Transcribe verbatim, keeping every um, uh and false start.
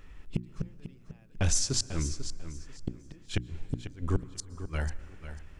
He declared that he had a system. A growth there.